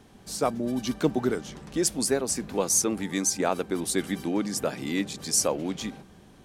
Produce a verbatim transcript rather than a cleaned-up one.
SAMU de Campo Grande, que expuseram a situação vivenciada pelos servidores da rede de saúde